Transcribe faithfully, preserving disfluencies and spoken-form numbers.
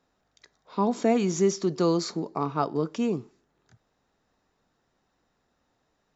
how fair is this to those who are hardworking